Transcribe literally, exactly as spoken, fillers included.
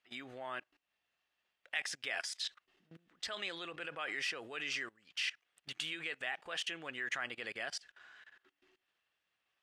You want X guest. Tell me a little bit about your show. What is your reach? Do you get that question when you're trying to get a guest?